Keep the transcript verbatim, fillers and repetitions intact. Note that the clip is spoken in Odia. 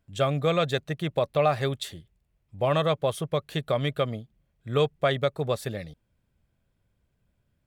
ଜଙ୍ଗଲ ଯେତିକି ପତଳା ହେଉଛି, ବଣର ପଶୁପକ୍ଷୀ କମି କମି, ଲୋପ୍ ପାଇବାକୁ ବସିଲେଣି ।